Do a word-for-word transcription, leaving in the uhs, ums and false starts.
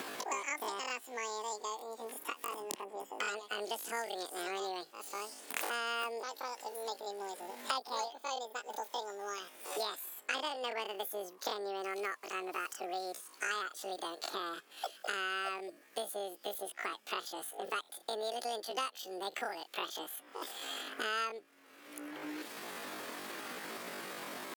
Well, I'll take that out for my ear. There you go. You can just tuck that in the front of your I'm, I'm just holding it now, anyway. That's fine. Um, Don't try not to make any noise with it. Okay. The microphone is that little thing on the wire. Yes. I don't know whether this is genuine or not, what I'm about to read. I actually don't care. Um, this is this is quite precious. In fact, in the little introduction, they call it precious. Um...